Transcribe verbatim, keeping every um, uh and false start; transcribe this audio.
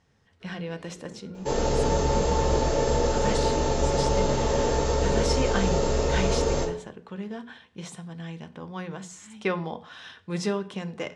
やはり私たちにその正しい、そして正しい愛に返してくださる、これがイエス様の愛だと思います。今日も無条件で